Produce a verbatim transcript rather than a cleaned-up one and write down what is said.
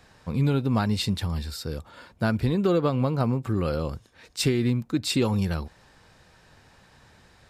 이 노래도 많이 신청하셨어요. 남편이 노래방만 가면 불러요. 제 이름 끝이 영이라고.